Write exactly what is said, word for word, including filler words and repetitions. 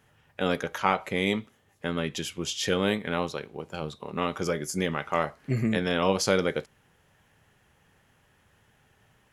and like a cop came and like just was chilling, and I was like, what the hell is going on? Because like it's near my car, mm-hmm. and then all of a sudden like a